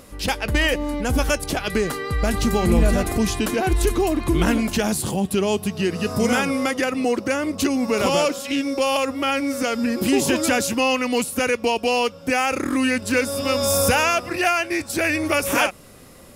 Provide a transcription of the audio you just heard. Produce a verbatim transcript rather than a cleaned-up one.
کعبه نه فقط کعبه بلکه بالاتر پشت در چه کار کنم؟ من که از خاطرات گریه پرم. من مگر مردم که او برود؟ کاش این بار من زمین پیش چشمان مستر بابا در روی جسمم. صبر یعنی چه این وسط؟